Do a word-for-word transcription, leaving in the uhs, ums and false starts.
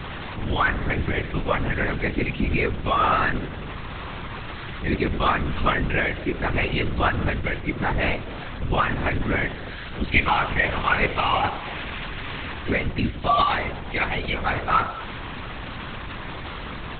One, my friend, to one hundred कैसे लिखिए one, लिखिए वन हंड्रेड कितना है ये वन हंड्रेड कितना है वन हंड्रेड। उसके बाद है हमारे पास ट्वेंटी फाइव, क्या है ये हमारे पास